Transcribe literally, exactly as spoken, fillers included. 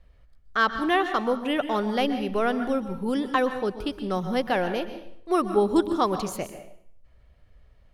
আপোনাৰ সামগ্ৰীৰ অনলাইন বিৱৰণবোৰ ভুল আৰু সঠিক নহয় কাৰণে মোৰ বহুত খং উঠিছে।